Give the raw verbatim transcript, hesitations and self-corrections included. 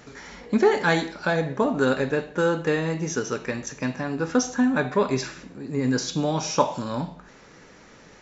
in fact I I bought the adapter there this is the second second time the first time I brought is in a small shop you know